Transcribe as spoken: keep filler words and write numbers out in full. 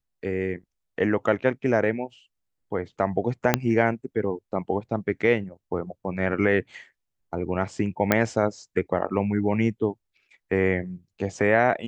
Eh, el local que alquilaremos, pues tampoco es tan gigante, pero tampoco es tan pequeño. Podemos ponerle algunas cinco mesas, decorarlo muy bonito, eh, que sea